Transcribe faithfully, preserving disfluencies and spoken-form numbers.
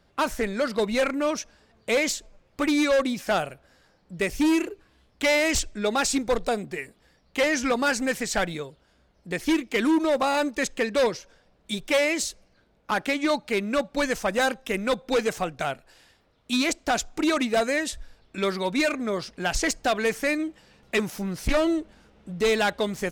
hacen los gobiernos es priorizar, decir qué es lo más importante, qué es lo más necesario, decir que el uno va antes que el dos y qué es aquello que no puede fallar, que no puede faltar. Y estas prioridades los gobiernos las establecen en función de la concepción